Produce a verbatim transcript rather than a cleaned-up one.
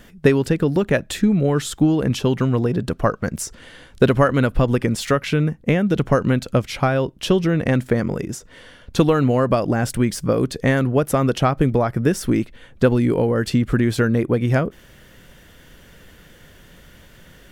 they will take a look at two more school and children-related departments, the Department of Public Instruction and the Department of Child, Children and Families. To learn more about last week's vote and what's on the chopping block this week, W O R T producer Nate Wegehout